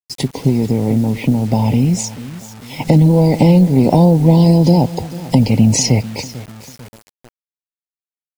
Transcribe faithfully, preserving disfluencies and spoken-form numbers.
to clear their emotional bodies, and who are angry, all riled up and getting sick.